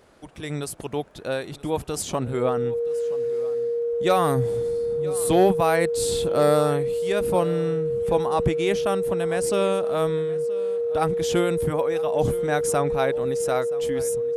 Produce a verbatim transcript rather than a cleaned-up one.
Gut klingendes Produkt. Äh, ich durfte es schon hören. Ja, soweit äh, hier von, vom A P G-Stand, von der Messe. Ähm, Dankeschön für eure Aufmerksamkeit und ich sage Tschüss.